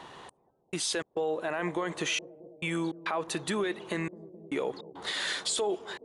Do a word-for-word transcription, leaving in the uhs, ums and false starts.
simple, and I'm going to show you how to do it in the video. So